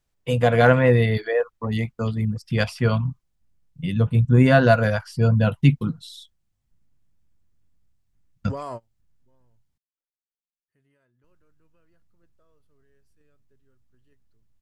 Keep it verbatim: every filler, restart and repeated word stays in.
encargarme de ver proyectos de investigación, y lo que incluía la redacción de artículos. Wow. Wow. Genial. No, no, no me habías comentado sobre ese anterior proyecto.